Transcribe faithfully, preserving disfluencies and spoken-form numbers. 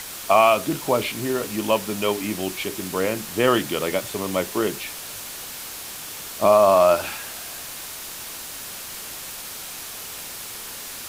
Uh, good question here. You love the No Evil chicken brand. Very good. I got some in my fridge. Uh,